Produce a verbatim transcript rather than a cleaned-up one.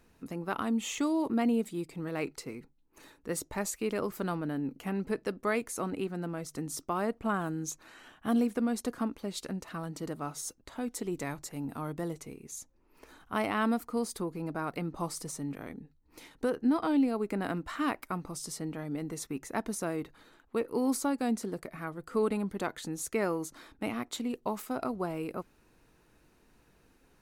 something that I'm sure many of you can relate to. This pesky little phenomenon can put the brakes on even the most inspired plans and leave the most accomplished and talented of us totally doubting our abilities. I am, of course, talking about imposter syndrome. But not only are we going to unpack imposter syndrome in this week's episode, we're also going to look at how recording and production skills may actually offer a way of